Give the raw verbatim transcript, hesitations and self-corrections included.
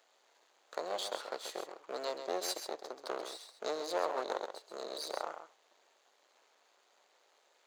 Конечно хочу. Меня бесит этот дождь. Нельзя гулять, нельзя.